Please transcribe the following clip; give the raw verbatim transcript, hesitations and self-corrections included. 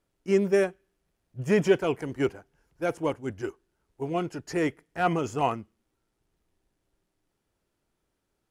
in the digital computer. That's what we do. We want to take Amazon